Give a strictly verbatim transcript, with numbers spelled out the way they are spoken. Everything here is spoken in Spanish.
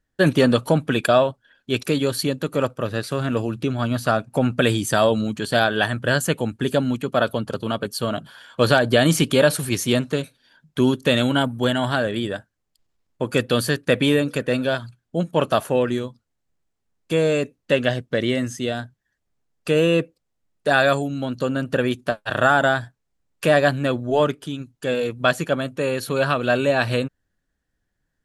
Te entiendo, es complicado y es que yo siento que los procesos en los últimos años se han complejizado mucho. O sea, las empresas se complican mucho para contratar una persona. O sea, ya ni siquiera es suficiente tú tener una buena hoja de vida, porque entonces te piden que tengas un portafolio, que tengas experiencia, que te hagas un montón de entrevistas raras, que hagas networking, que básicamente eso es hablarle a gente